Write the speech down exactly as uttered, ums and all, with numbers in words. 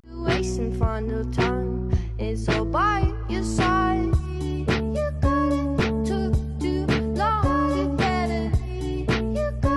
Wasting final time, it's all by your side.